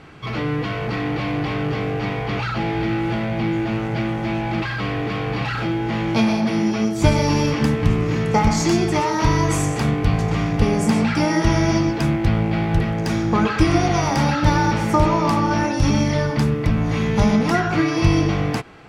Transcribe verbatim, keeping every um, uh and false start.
Anything that she does isn't good or good enough for you and your breed.